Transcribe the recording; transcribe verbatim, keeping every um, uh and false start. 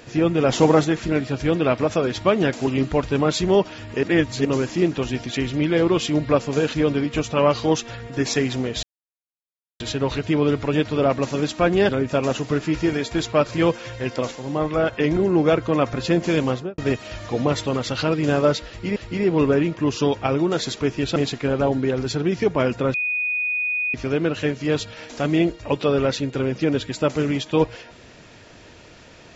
de las obras de finalización de la Plaza de España, cuyo importe máximo es de novecientos dieciséis mil euros y un plazo de ejecución de dichos trabajos de seis meses. Es el objetivo del proyecto de la Plaza de España, realizar la superficie de este espacio, el transformarla en un lugar con la presencia de más verde, con más zonas ajardinadas y, y devolver incluso algunas especies. También se creará un vial de servicio para el tránsito de emergencias. También otra de las intervenciones que está previsto